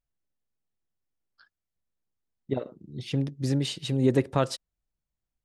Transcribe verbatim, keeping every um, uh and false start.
Ya şimdi bizim iş şimdi yedek parça